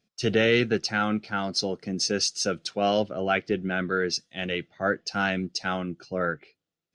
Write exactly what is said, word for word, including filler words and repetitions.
Today the town council consists of twelve elected members and a part-time town clerk.